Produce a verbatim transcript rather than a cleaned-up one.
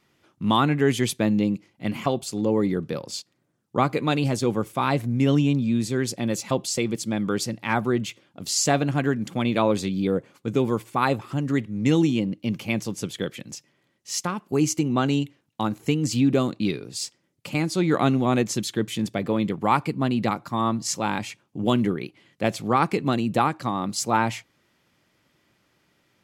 monitors your spending, and helps lower your bills. Rocket Money has over five million users and has helped save its members an average of seven hundred twenty dollars a year with over five hundred million in canceled subscriptions. Stop wasting money on things you don't use. Cancel your unwanted subscriptions by going to rocketmoney.com slash Wondery. That's rocketmoney.com slash